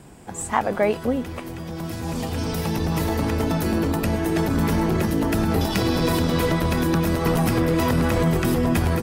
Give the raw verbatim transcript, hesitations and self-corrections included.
Let's have a great week.